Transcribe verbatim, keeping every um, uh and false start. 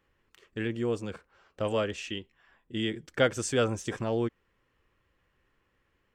религиозных товарищей, и как это связано с технологией.